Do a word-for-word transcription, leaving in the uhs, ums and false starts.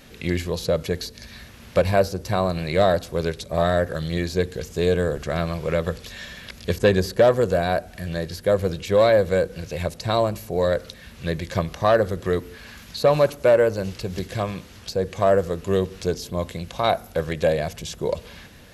usual subjects, but has the talent in the arts, whether it's art or music or theater or drama, whatever, if they discover that and they discover the joy of it and if they have talent for it and they become part of a group, so much better than to become, say, part of a group that's smoking pot every day after school.